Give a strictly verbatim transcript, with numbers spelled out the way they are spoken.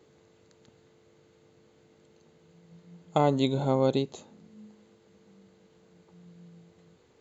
адик говорит